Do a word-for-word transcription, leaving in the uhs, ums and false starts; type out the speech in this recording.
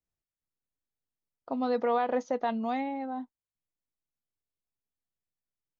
como de probar recetas nuevas.